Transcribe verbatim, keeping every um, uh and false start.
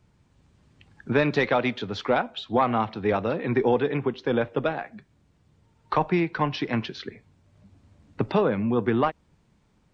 Then take out each of the scraps, one after the other, in the order in which they left the bag. Copy conscientiously. The poem will be like...